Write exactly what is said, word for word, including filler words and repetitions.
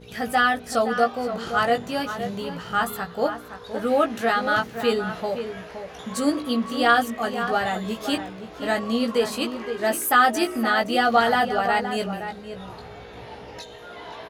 दुई हजार चौधको भारतीय हिन्दी भाषाको रोड ड्रामा फिल्म हो जुन इम्तियाज अलीद्वारा लिखित र निर्देशित र साजिद नादियावालाद्वारा निर्मित।